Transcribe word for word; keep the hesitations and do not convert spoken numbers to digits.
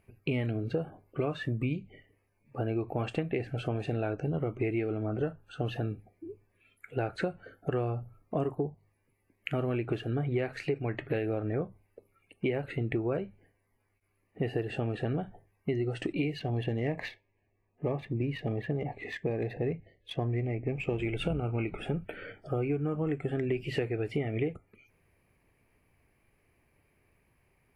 n हुन्छ plus b भनेको constant यसमा समेसन लाग्दैन र भेरिएबल मात्र समेसन लाग्छ र अर्को नर्मल इक्वेसनमा x ले मल्टिप्लाई गर्ने हो x into y यसरी समेसनमा is equals to a summation x plus b summation x square यसरी सम्झिन एकदम सजिलो छ नर्मल इक्वेसन र यो नर्मल इक्वेसन लेखिसकेपछि हामीले